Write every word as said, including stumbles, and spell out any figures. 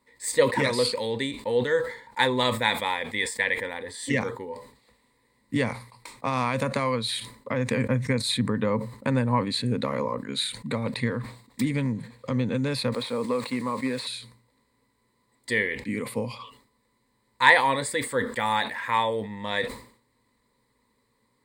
still kind of yes. looked oldie, older. I love that vibe. The aesthetic of that is super yeah. cool. Yeah. Uh, I thought that was, I, th- I think that's super dope. And then obviously the dialogue is god tier. Even, I mean, in this episode, low-key Mobius. Dude. Beautiful. I honestly forgot how much